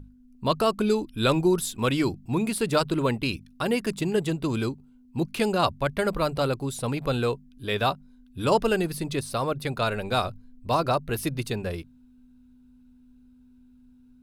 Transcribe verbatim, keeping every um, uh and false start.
మకాక్లు, langurs మరియు ముంగిస జాతులు వంటి అనేక చిన్న జంతువులు ముఖ్యంగా పట్టణ ప్రాంతాలకు సమీపంలో లేదా లోపల నివసించే సామర్థ్యం కారణంగా బాగా ప్రసిద్ధి చెందాయి.